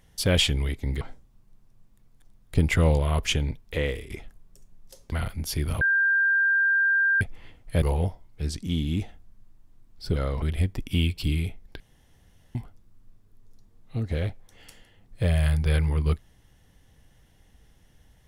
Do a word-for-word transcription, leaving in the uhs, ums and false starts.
session, we can go Control Option A. Come out and see the head goal is E. So we'd hit the E key. Okay. And then we're looking